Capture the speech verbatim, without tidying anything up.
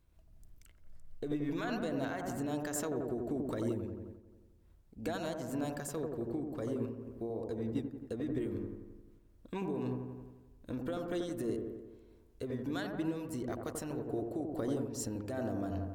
Ebibiman bɛ na agyina nkasa wɔ kokoo kwayem. Ghana agyina nkasa wɔ kokoo kwayem wɔ ebibib ebibrem. Mbom, mprampra yi de ebibiman binom di akɔten wɔ kokoo kwayem sen Ghana man.